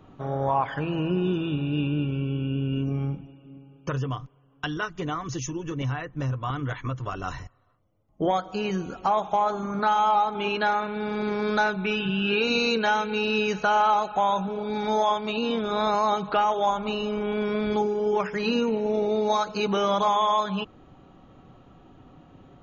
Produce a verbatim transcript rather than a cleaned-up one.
तर्जुमा, अल्लाह के नाम से शुरू जो निहायत मेहरबान रहमत वाला है। वइज़ अख़ज़ना मिनन नबिय्यीना मीसाक़हुम व मिनका व मिन नूहिन व इब्राहीम